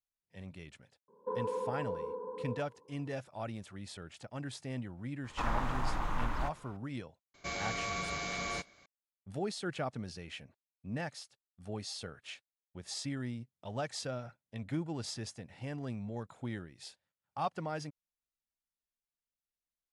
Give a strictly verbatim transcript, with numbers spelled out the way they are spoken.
and engagement. And finally, conduct in-depth audience research to understand your readers' challenges and offer real, actionable solutions. Voice search optimization. Next, voice search. With Siri, Alexa, and Google Assistant handling more queries, optimizing